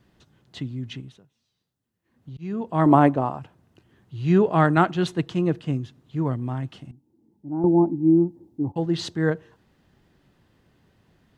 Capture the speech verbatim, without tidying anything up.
to you, Jesus. You are my God. You are not just the King of Kings. You are my King. And I want you, your Holy Spirit,